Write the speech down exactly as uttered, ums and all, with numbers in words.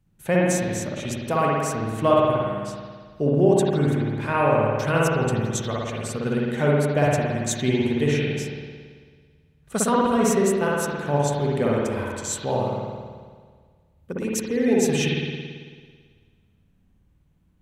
Fences such as dikes and flood barriers, or waterproofing power and transport infrastructure so that it copes better with extreme conditions. For some places, that's a cost we're going to have to swallow. But the experience of